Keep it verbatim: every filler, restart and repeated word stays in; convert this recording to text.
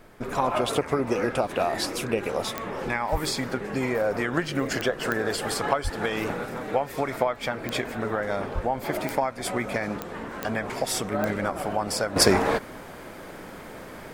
Comp just to prove that you're tough to us. It's ridiculous. Now, obviously, the the, uh, the original trajectory of this was supposed to be one forty-five championship for McGregor, one fifty-five this weekend, and then possibly moving up for one seventy.